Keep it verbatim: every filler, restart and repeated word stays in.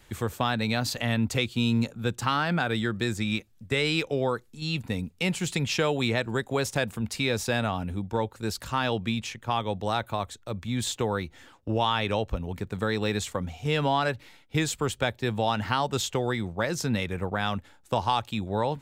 for finding us and taking the time out of your busy day or evening. Interesting show. We had Rick Westhead from T S N on, who broke this Kyle Beach Chicago Blackhawks abuse story wide open. We'll get the very latest from him on it, his perspective on how the story resonated around the hockey world.